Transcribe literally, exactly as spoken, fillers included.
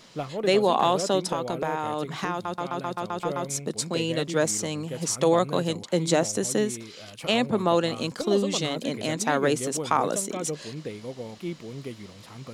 They will also talk about how to between addressing historical injustices and promoting inclusion in anti-racist policies.